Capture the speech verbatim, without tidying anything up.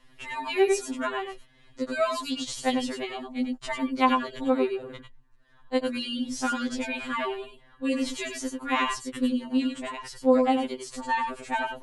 When our parents arrived, the girls reached Spencervale and turned down the quarry road, a green, solitary highway where the strips of grass between the wheel tracks bore evidence to lack of travel.